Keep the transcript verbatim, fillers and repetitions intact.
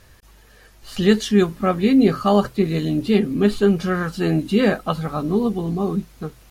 Следстви управленийӗ халӑх телелӗнче, мессенджерсенче асӑрханула пулма ыйтнӑ.